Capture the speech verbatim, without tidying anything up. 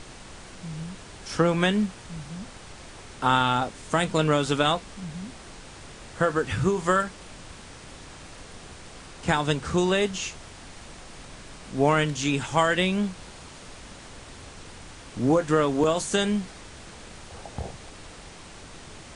mm-hmm. Truman, mm-hmm. uh, Franklin Roosevelt, mm-hmm. Herbert Hoover, Calvin Coolidge, Warren G. Harding, Woodrow Wilson,